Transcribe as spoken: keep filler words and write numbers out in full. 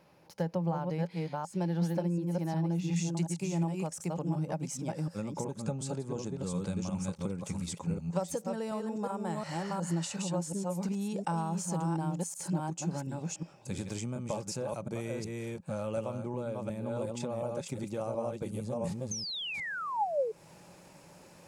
z této vlády jsme nedostali nic jiného, než vždycky jenom klacky pod nohy a výsměch. Kolik jste museli vložit do té manufaktury, do těch výzkumů? dvacet milionů máme z našeho vlastnictví a sedmnáct napůjčovaných. Takže držíme palce, aby levandule nejenom léčila, ale taky vydělávala peníze.